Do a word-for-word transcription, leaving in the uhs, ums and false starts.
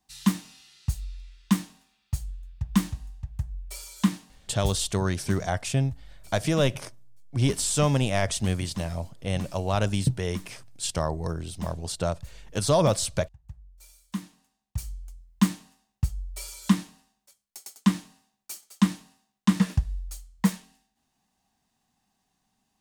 Tell a story through action. I feel like we get so many action movies now, and a lot of these big Star Wars, Marvel stuff, it's all about spec.